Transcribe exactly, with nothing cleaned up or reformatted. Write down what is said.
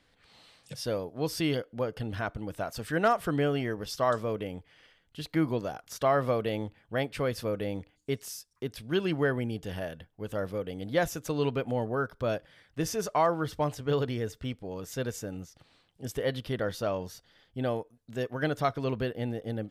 Yep. So we'll see what can happen with that. So if you're not familiar with star voting, just Google that. Star voting, ranked choice voting. It's it's really where we need to head with our voting. And yes, it's a little bit more work, but this is our responsibility as people, as citizens, is to educate ourselves. You know, that we're going to talk a little bit in the, in a,